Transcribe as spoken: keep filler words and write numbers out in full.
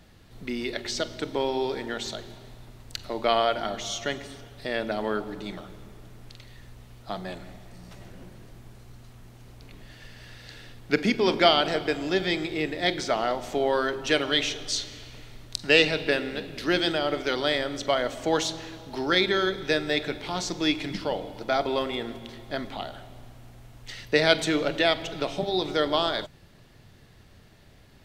be acceptable in your sight, O God, our strength and our Redeemer. Amen. The people of God have been living in exile for generations. They had been driven out of their lands by a force greater than they could possibly control, the Babylonian Empire. They had to adapt the whole of their lives